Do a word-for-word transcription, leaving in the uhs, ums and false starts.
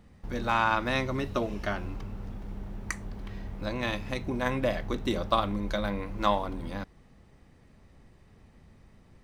เวลาแม่งก็ไม่ตรงกันแล้วไงให้กูนั่งแดกก๋วยเตี๋ยวตอนมึงกำลังนอนอย่างเงี้ย